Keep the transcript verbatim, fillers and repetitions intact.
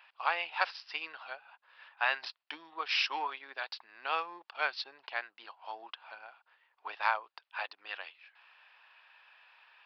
I have seen her, and do assure you that no person can behold her without admiration.